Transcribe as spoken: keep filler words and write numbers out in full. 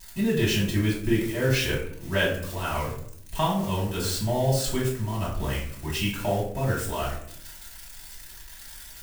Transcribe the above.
In addition to his big airship, Red Cloud, Palm owned a small, swift monoplane, which he called Butterfly.